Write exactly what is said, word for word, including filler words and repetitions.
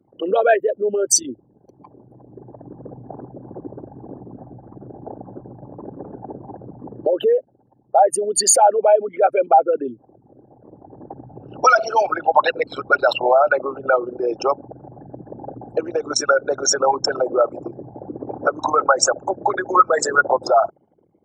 Nous ne doit pas être nous mentir. Ok? Bah, si vous dites ça, nous ne pouvons pas faire un battre de lui. Voilà, qui ont voulu qu'on paquet de autres diaspora, nous avons là où des jobs, et puis négocier dans l'hôtel là où ils habitent. Et puis le gouvernement, comme le gouvernement est comme ça.